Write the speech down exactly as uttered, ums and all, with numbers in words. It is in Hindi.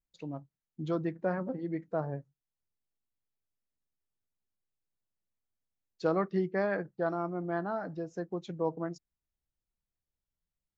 कस्टमर, जो दिखता है वही बिकता है। चलो ठीक है, क्या नाम है, मैं ना जैसे कुछ डॉक्यूमेंट्स